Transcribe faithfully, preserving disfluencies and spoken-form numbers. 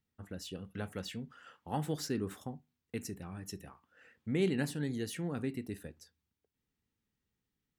l'inflation, renforcer le franc, et cetera, et cetera. Mais les nationalisations avaient été faites.